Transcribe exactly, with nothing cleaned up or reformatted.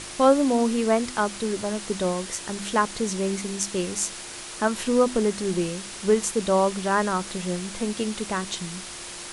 Furthermore, he went up to one of the dogs and flapped his wings in his face and flew up a little way, whilst the dog ran after him, thinking to catch him.